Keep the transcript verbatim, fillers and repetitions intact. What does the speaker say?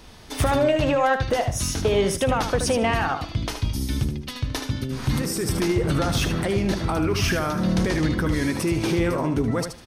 From New York, this is Democracy Now! This is the Ras Ain Alusha Bedouin community here on the west